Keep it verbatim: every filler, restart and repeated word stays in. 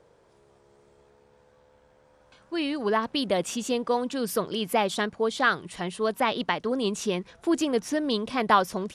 位于五拉壁的七仙宫就耸立在山坡上，传说在一百多年前，附近的村民看到从